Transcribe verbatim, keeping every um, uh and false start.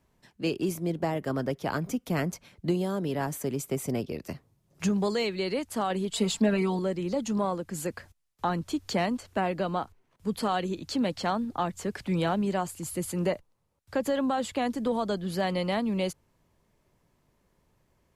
Ve İzmir Bergama'daki antik kent Dünya Mirası listesine girdi. Cumbalı evleri, tarihi çeşme ve yollarıyla Cumalı Kızık. Antik kent Bergama. Bu tarihi iki mekan artık Dünya Miras listesinde. Katar'ın başkenti Doha'da düzenlenen UNESCO